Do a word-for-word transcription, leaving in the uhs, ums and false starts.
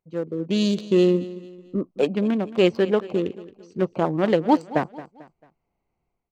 yo le dije, mm, eh, yo menos que eso es lo que lo que a uno le gusta.